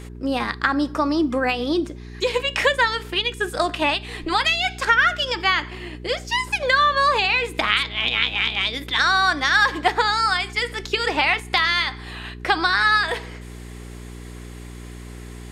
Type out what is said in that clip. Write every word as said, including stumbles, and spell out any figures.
Yeah, Amikomi braid. Yeah, because I'm a phoenix is okay. What are you talking about? It's just a normal hairstyle. No, no, no. It's just a cute hairstyle. Come on.